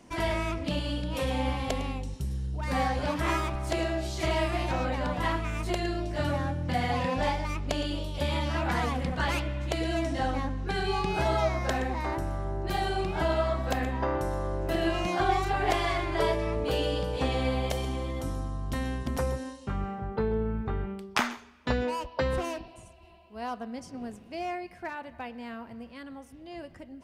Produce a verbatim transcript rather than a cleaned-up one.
Let me in. Well, you'll have to share it or you'll have to go. Better let me in or I can bite you, no. Move over, move over, move over and let me in. Well, the mission was very crowded by now, and the animals knew it couldn't